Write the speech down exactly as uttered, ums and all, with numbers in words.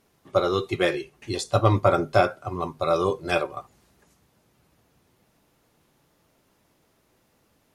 L'emperador Tiberi i estava emparentat amb l'emperador Nerva.